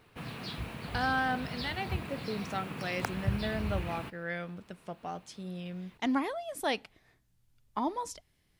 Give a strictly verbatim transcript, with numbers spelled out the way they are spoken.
Um, and then I think the theme song plays, and then they're in the locker room with the football team. And Riley is like almost